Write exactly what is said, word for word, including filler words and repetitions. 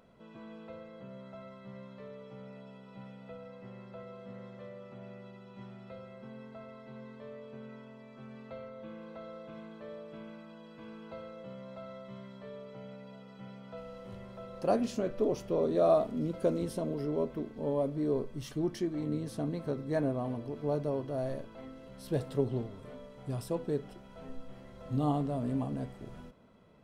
Tragično je to što ja nikad nisam u životu ovaj, bio isključiv i nisam nikad generalno gledao da je sve troglovo. Ja se opet nadam, imam neku